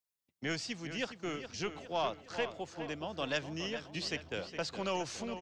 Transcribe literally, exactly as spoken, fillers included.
mais aussi vous dire que je crois très profondément dans l'avenir du secteur. Parce qu'on a au fond